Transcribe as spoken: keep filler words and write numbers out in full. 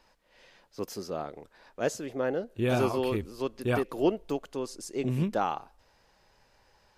sozusagen. Weißt du, wie ich meine? Ja, also so, okay. so d- ja. der Grundduktus ist irgendwie mhm. da.